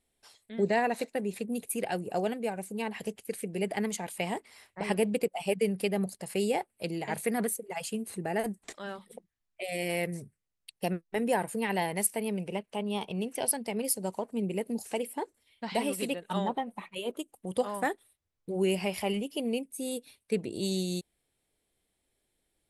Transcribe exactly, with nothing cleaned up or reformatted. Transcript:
امم. وده على فكرة بيفيدني كتير قوي. اولا بيعرفوني على حاجات كتير في البلاد انا مش عارفاها، ايوه. بحاجات بتبقى هادن كده مختفية اللي ايوه. عارفينها بس اللي عايشين في البلد. اه. آم، كمان بيعرفوني على ناس تانية من بلاد تانية، ان انت اصلا تعملي صداقات من بلاد مختلفة. ده ده حلو هيفيدك جدا. عامة اه. في حياتك اه. وتحفة، وهيخليكي ان انت تبقي